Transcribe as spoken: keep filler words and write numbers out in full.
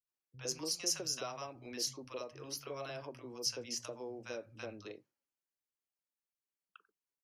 Bezmocně se vzdávám úmyslu podat ilustrovaného průvodce výstavou ve Wembley.